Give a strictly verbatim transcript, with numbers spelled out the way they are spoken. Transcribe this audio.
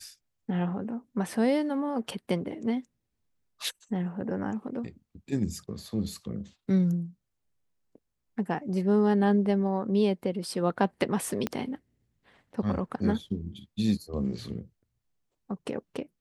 なるほど。まあそういうのも欠点だよね。なるほど、なるほど。え、言ってんですか？そうですかね。うん。なんか自分は何でも見えてるし分かってますみたいなとはい。いや、ころかな。そう、じ事実なんですよ。オッケーオッケー。